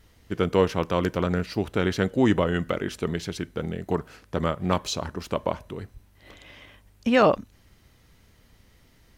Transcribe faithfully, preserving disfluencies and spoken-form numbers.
Sitten toisaalta oli tällainen suhteellisen kuiva ympäristö, missä sitten niin kuin tämä napsahdus tapahtui. Joo.